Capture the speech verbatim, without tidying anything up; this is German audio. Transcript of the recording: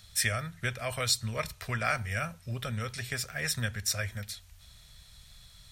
Der Ozean wird auch als Nordpolarmeer oder Nördliches Eismeer bezeichnet.